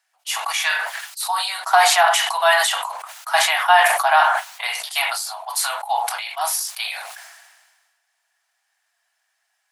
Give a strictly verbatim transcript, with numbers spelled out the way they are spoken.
職種、そういう会社、触媒の職会社に入るから、えー、危険物の没録を取りますっていう